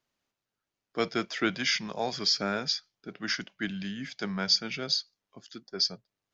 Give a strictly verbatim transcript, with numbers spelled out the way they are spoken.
But the tradition also says that we should believe the messages of the desert.